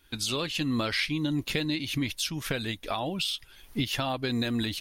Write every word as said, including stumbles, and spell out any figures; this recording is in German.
Mit solchen Maschinen kenne ich mich zufällig aus, ich habe nämlich